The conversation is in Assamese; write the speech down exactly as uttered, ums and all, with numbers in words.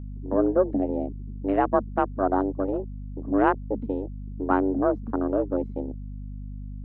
বন্দুকধাৰীয়ে নিৰাপত্তা প্ৰদান কৰি ঘোঁৰাত উঠি বান্ধৰ স্থানলৈ গৈছিল।